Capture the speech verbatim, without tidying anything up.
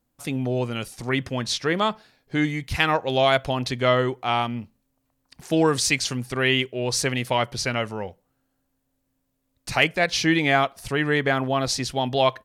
nothing more than a three-point streamer who you cannot rely upon to go um, four of six from three or seventy-five percent overall. Take that shooting out, three rebound, one assist, one block.